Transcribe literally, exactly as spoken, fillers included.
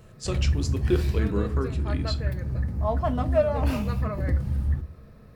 Such was the fifth labor of Hercules. 반납해야겠다. 어, 반납해라. 반납하러 가야겠다.